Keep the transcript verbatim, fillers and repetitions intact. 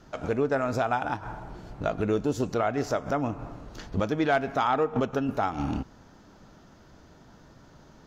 Kedua tak ada masalah lah. Tak kedua tu sutra hadis pertama. Sebab tu bila ada ta'arud bertentang,